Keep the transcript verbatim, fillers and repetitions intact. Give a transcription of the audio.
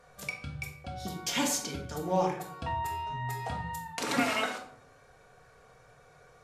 He tested the water.